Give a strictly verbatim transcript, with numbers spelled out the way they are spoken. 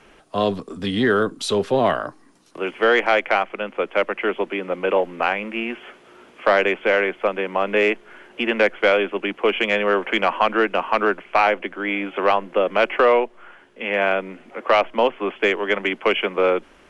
of the year so far. There's very high confidence that temperatures will be in the middle nineties Friday, Saturday, Sunday, Monday. Heat index values will be pushing anywhere between one hundred and one hundred five degrees around the metro, and across most of the state we're going to be pushing the